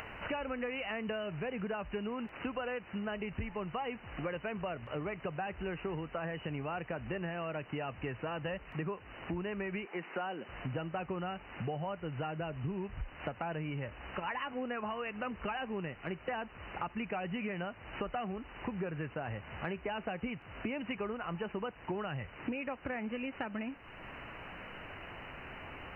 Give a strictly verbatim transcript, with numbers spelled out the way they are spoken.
नमस्कार मंडळी and very good afternoon. Super hits ninety three point five red FM पर red का bachelor show होता है। शनिवार का दिन है और अकी आपके साथ है। देखो पुणे में भी इस साल जनता को ना बहुत ज्यादा धूप सता रही है। कडक ऊन आहे भाऊ, एकदम कडक ऊन आहे आणि त्यात आपली काळजी घेणं स्वतःहून खूप गरजेचं आहे आणि त्यासाठीच पीएमसी कडून आमच्या सोबत कोण आहे? मी डॉक्टर अंजली साबणे।